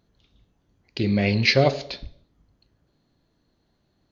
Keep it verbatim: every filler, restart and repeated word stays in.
Gemeinschaft